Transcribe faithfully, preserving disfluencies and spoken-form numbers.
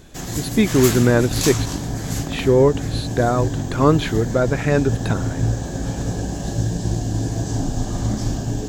The speaker was a man of sixty, short, stout, tonsured by the hand of time.